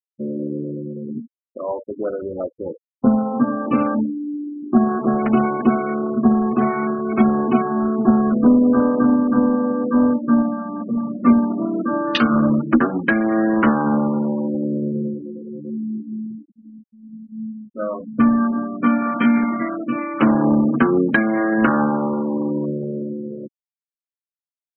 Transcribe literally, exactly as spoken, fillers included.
and all together like this. So